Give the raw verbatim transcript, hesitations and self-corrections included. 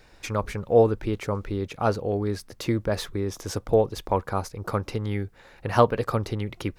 option or the Patreon page. As always, the two best ways to support this podcast and continue and help it to continue to keep